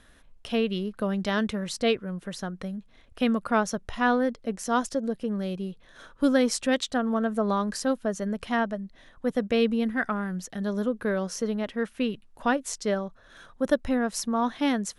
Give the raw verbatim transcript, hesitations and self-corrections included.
Katie, going down to her stateroom for something, came across a pallid, exhausted-looking lady who lay stretched on one of the long sofas in the cabin, with a baby in her arms and a little girl sitting at her feet, quite still, with a pair of small hands